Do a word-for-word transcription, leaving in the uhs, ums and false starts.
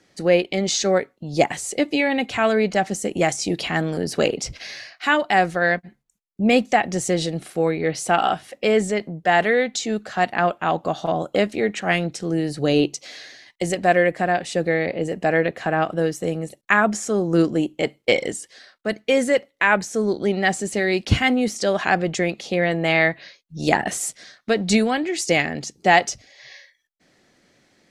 weight? In short, yes. If you're in a calorie deficit, yes, you can lose weight. However, make that decision for yourself. Is it better to cut out alcohol if you're trying to lose weight? Is it better to cut out sugar? Is it better to cut out those things? Absolutely, it is. But is it absolutely necessary? Can you still have a drink here and there? Yes. But do understand that